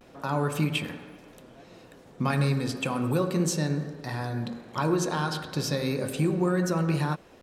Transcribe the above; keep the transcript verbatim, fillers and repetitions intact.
Our future. My name is John Wilkinson, and I was asked to say a few words on behalf